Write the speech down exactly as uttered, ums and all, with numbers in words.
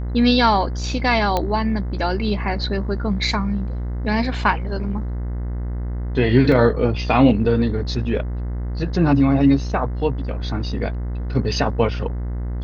因为要膝盖要弯的比较厉害，所以会更伤一点。原来是反着的吗？对，有点呃反我们的那个直觉。其实正常情况下，应该下坡比较伤膝盖，就特别下坡的时候。